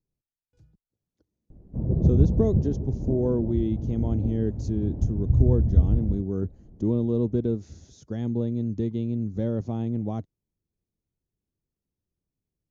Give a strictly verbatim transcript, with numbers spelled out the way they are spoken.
So this broke just before we came on here to, to record, John, and we were doing a little bit of scrambling and digging and verifying and watching.